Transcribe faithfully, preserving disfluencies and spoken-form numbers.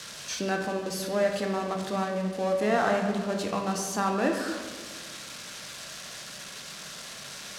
różne pomysły, jakie mam aktualnie w głowie, a jeżeli chodzi o nas samych,